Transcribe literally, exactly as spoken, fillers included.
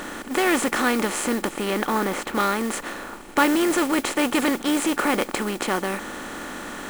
There is a kind of sympathy in honest minds, by means of which they give an easy credit to each other.